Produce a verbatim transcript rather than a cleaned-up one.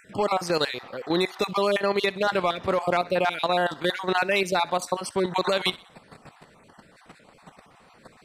porazili. U nich to bylo jenom jedna dva prohra teda, ale vyrovnaný zápas alespoň podle